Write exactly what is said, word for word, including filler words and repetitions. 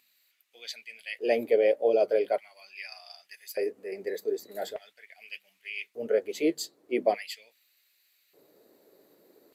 pogués entendre l'any que ve o l'altre el carnaval ja de festa d'interès turístic nacional perquè han de complir uns requisits i per això